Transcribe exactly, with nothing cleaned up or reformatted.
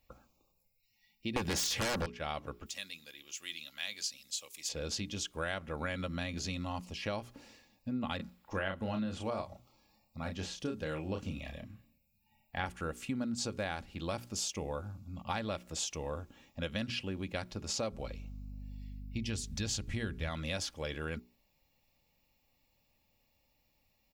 He did this terrible job of pretending that he was reading a magazine, Sophie says. He just grabbed a random magazine off the shelf, and I grabbed one as well. And I just stood there looking at him. After a few minutes of that, he left the store, and I left the store, and eventually we got to the subway. He just disappeared down the escalator and